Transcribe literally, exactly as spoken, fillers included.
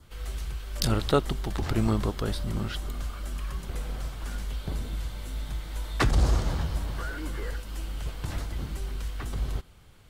Арта тупо по прямой попасть не может.